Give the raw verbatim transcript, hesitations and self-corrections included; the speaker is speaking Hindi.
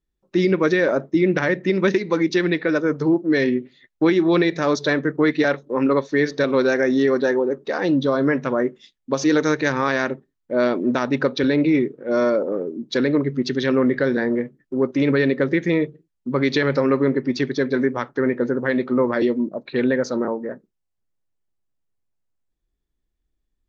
तीन बजे, तीन ढाई तीन बजे ही बगीचे में निकल जाते थे धूप में ही। कोई वो नहीं था उस टाइम पे कोई कि यार हम लोग का फेस डल हो जाएगा, ये हो जाएगा, वो हो जाएगा। क्या एंजॉयमेंट था भाई। बस ये लगता था कि हाँ यार, अ, दादी कब चलेंगी, अ, चलेंगे उनके पीछे पीछे हम लोग निकल जाएंगे। वो तीन बजे निकलती थी बगीचे में, तो हम लोग भी उनके पीछे पीछे जल्दी भागते हुए निकलते थे, भाई निकलो भाई, अब अब खेलने का समय हो गया।